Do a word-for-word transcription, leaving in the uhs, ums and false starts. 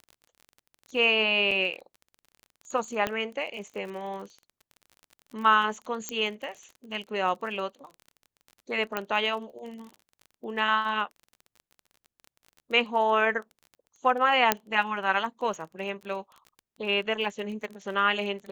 que socialmente estemos más conscientes del cuidado por el otro, que de pronto haya un- un- una mejor forma de, a- de abordar a las cosas, por ejemplo, eh, de relaciones interpersonales entre